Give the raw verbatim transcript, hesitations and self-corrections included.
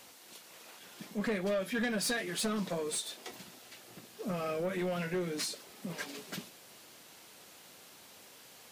Okay, well, if you're going to set your sound post, uh, what you want to do is um,